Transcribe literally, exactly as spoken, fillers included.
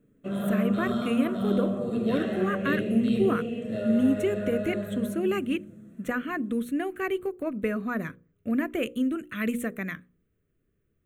Cyber ᱠᱟᱹᱭᱟᱱ ᱠᱚᱫᱚ ᱦᱚᱲ ᱠᱚᱣᱟᱜ ᱟᱨ ᱩᱱᱠᱩᱣᱟᱜ ᱱᱤᱡᱟᱹ ᱛᱮᱛᱮᱫ ᱥᱩᱥᱟᱹᱣ ᱞᱟᱹᱜᱤᱫ ᱡᱟᱦᱟᱸ ᱫᱩᱥᱱᱟᱹᱣ ᱠᱟᱹᱨᱤ ᱠᱚᱠᱚ ᱵᱮᱣᱦᱟᱨᱟ ᱚᱱᱟᱛᱮ ᱤᱧ ᱫᱩᱧ ᱟᱹᱲᱤᱥ ᱟᱠᱟᱱᱟ ᱾